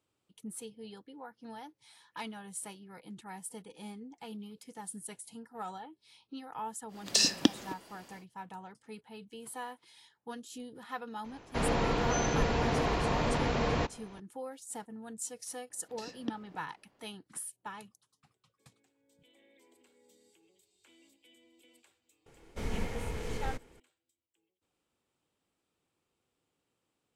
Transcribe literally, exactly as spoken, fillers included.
You can see who you'll be working with. I noticed that you are interested in a new two thousand sixteen Corolla. And you're also wanting to test drive for a thirty-five dollar prepaid Visa. Once you have a moment, please call two one four, seven one six six or email me back. Thanks. Bye.